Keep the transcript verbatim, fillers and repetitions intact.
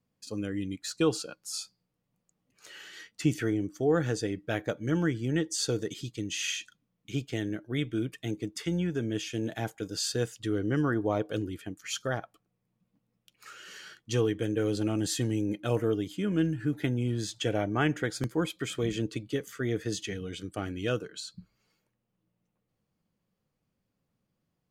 based on their unique skill sets. T three M four has a backup memory unit so that he can sh- he can reboot and continue the mission after the Sith do a memory wipe and leave him for scrap. Jilly Bendo is an unassuming elderly human who can use Jedi mind tricks and force persuasion to get free of his jailers and find the others.